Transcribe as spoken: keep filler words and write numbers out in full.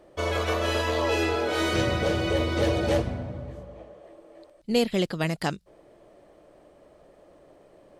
நேயர்களுக்கு வணக்கம்.